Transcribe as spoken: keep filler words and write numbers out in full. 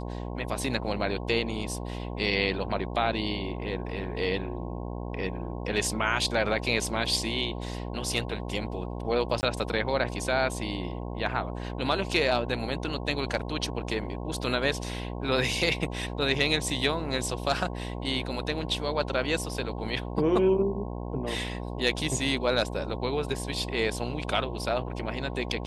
me fascina, como el Mario Tennis, eh, los Mario Party, el, el, el, el, el Smash. La verdad que en Smash sí no siento el tiempo, puedo pasar hasta tres horas quizás y, y ajá. Lo malo es que ah, de momento no tengo el cartucho porque justo una vez lo dejé, lo dejé en el sillón, en el sofá, y como tengo un chihuahua travieso se lo comió. Uh, no. Y aquí sí, igual hasta los juegos de Switch eh, son muy caros usados, porque imagínate que aquí